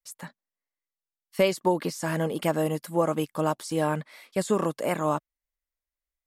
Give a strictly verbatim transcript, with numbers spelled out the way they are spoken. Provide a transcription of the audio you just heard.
Facebookissa hän on ikävöinyt vuoroviikkolapsiaan ja surrut eroa